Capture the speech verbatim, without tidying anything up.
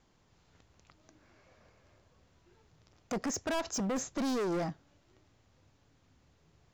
так исправляйте быстрее